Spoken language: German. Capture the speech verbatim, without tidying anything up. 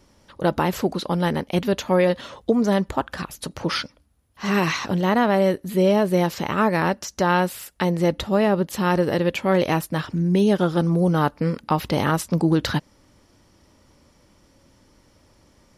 oder bei Focus Online ein Advertorial, um seinen Podcast zu pushen. Und leider war er sehr, sehr verärgert, dass ein sehr teuer bezahltes Advertorial erst nach mehreren Monaten auf der ersten Google-Treppe